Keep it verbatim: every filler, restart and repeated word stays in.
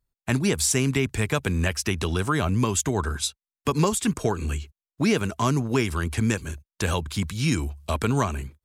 And we have same-day pickup and next-day delivery on most orders. But most importantly, we have an unwavering commitment to help keep you up and running.